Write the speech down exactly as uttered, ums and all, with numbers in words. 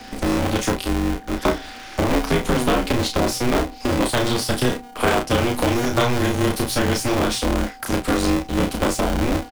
O da çok iyi. Ama Clippers'lar gençti aslında. Los Angeles'taki hayatlarını konu eden bir YouTube serisine başlıyorlar. Clippers'ın YouTube hesabını.